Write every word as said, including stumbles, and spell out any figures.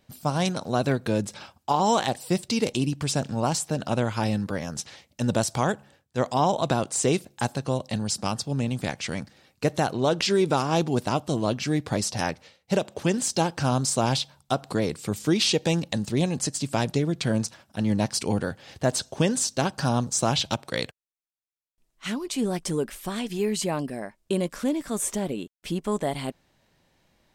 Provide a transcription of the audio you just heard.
fine leather goods, all at fifty to eighty percent less than other high-end brands. And the best part? They're all about safe, ethical, and responsible manufacturing. Get that luxury vibe without the luxury price tag. Hit up quince.com slash upgrade for free shipping and three sixty-five day returns on your next order. That's quince.com slash upgrade. How would you like to look five years younger? In a clinical study, people that had